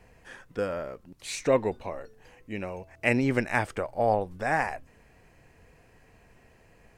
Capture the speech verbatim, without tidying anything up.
the struggle part, you know, and even after all that,